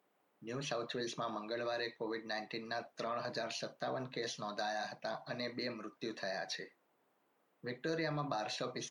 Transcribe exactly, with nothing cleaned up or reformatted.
New south વેલ્સમાં મંગળવારે Covid નાઇન્ટીનના ત્રણ હજાર સત્તાવન કેસ નોંધાયા હતા અને બે મૃત્યુ થયા છે. વિક્ટોરિયામાં બારસો